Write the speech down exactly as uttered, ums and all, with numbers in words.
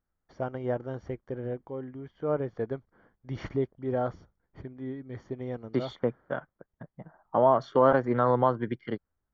Sana yerden sektirerek gol. Luis Suarez dedim. Dişlek biraz. Şimdi Messi'nin yanında. Dişlekti hakikaten ya. Ama Suarez inanılmaz bir bitirici.